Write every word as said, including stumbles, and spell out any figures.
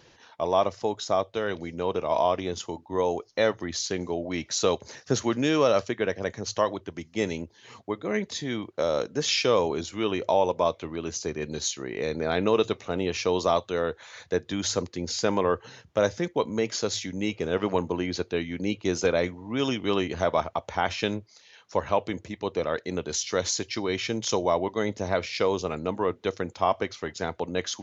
a lot of folks out there, and we know that our audience will grow every single week. So since we're new, I figured I kind of can start with the beginning. We're going to, uh, this show is really all about the real estate industry. And, and I know that there are plenty of shows out there that do something similar, but I think what makes us unique, and everyone believes that they're unique, is that I really, really have a, a passion for helping people that are in a distressed situation. So while we're going to have shows on a number of different topics, for example, next